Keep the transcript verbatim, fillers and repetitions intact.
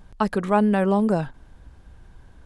I could run no longer.